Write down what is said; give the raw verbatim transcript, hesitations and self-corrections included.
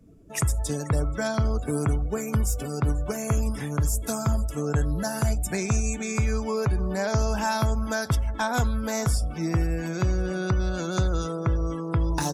To the road, through the winds, through the rain, through the storm, through the night. Baby, you wouldn't know how much I miss you.